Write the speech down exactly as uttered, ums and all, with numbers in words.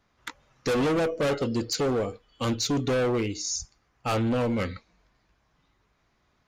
The lower part of the tower and two doorways are Norman.